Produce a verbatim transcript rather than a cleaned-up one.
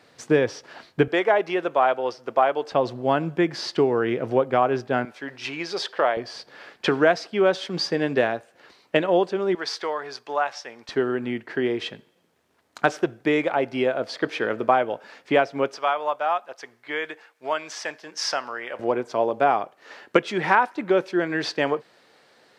It's this. The big idea of the Bible is that the Bible tells one big story of what God has done through Jesus Christ to rescue us from sin and death and ultimately restore his blessing to a renewed creation. That's the big idea of Scripture, of the Bible. If you ask me what's the Bible about, that's a good one-sentence summary of what it's all about. But you have to go through and understand what